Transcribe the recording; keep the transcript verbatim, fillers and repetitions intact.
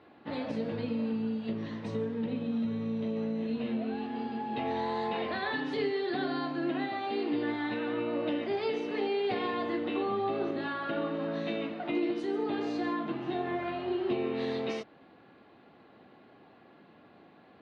To me, to me, I learned to love the rain now. This me as it falls down, due to wash out the pain.